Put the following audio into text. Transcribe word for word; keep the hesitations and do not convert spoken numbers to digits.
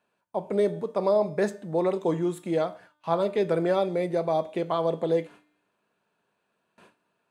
अपने तमाम best bowler को यूज़ किया। हालांकि दरमियान में जब आपके पावर प्ले